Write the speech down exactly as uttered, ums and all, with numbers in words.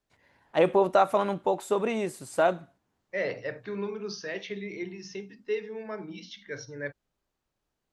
Aí o povo tava falando um pouco sobre isso, sabe? É, é porque o número sete ele, ele sempre teve uma mística, assim, né?